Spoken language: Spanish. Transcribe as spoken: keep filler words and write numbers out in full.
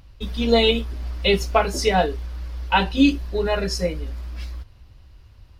Mickey Lane es parcial, aquí una reseña.